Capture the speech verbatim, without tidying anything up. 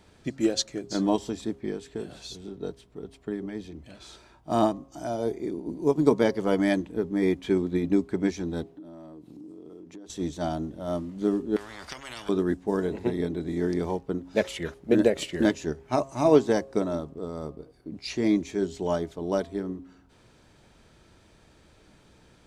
C P S kids. And mostly C P S kids. Yes. That's, that's pretty amazing. Yes. Um, uh, let me go back, if I may, to the new commission that uh, Jesse's on. Um, the, the, you're coming out with a report at mm-hmm. the end of the year, you hoping? Next year, mid next year. Next year. How, how is that going to uh, change his life or let him